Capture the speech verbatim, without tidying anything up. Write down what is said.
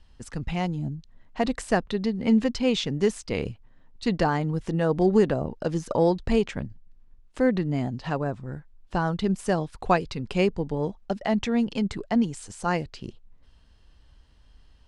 His companion had accepted an invitation this day to dine with the noble widow of his old patron. Ferdinand, however, found himself quite incapable of entering into any society.